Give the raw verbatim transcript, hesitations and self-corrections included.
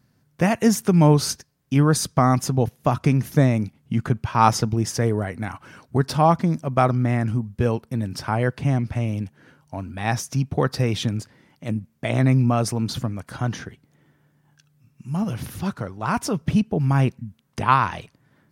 That is the most irresponsible fucking thing you could possibly say right now. We're talking about a man who built an entire campaign on mass deportations and banning Muslims from the country. Motherfucker, lots of people might die